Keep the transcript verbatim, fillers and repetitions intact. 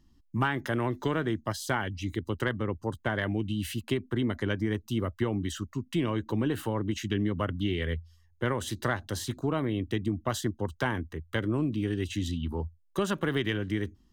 Mancano ancora dei passaggi che potrebbero portare a modifiche prima che la direttiva piombi su tutti noi come le forbici del mio barbiere, però si tratta sicuramente di un passo importante, per non dire decisivo. Cosa prevede la direttiva?